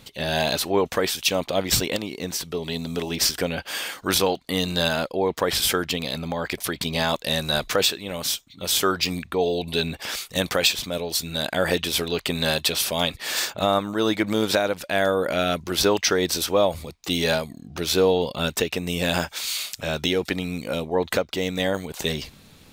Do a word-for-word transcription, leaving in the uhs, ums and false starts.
Uh, as oil prices jumped, obviously any instability in the Middle East is going to result in uh, oil prices surging and the market freaking out, and uh, precious, you know, a surge in gold and and precious metals, and uh, our hedges are looking uh, just fine. Um, really good moves out of our uh, Brazil trades as well, with the uh, Brazil uh, taking the uh, uh, the opening uh, World Cup game there with a